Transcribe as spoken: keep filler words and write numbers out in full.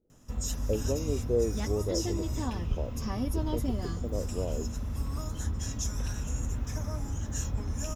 As long as there's 약 water in the 삼백 미터 pot, 앞 it's like a 좌회전하세요. coconut rice.